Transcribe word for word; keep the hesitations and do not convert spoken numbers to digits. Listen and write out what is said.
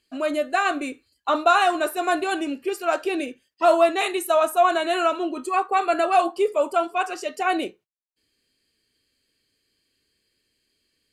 mwenye dhambi ambaye unasema ndio ni Mkristo lakini hauenendi sawa sawa na neno la Mungu, jua kwamba na wewe ukifa utamfuata shetani.